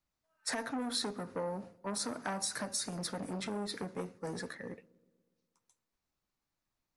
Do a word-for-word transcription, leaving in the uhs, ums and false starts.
Tecmo Super Bowl also adds cutscenes when injuries or big plays occurred.